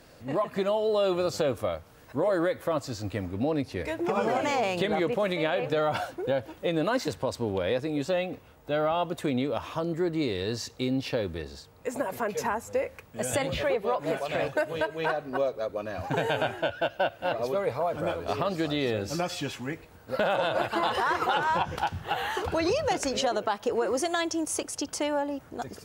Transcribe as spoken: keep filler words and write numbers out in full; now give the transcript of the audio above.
Rocking all over the sofa. Roy, Rick, Francis and Kim, good morning to you. Good morning. Kim, Lovely you're pointing out there are, there, in the nicest possible way, I think you're saying there are between you a hundred years in showbiz. Isn't that fantastic? Yeah. A century of rock history. we, we hadn't worked that one out. It's very highbrow. A hundred years. And that's just Rick. Well, you met each other back at... Was it nineteen sixty-two, early...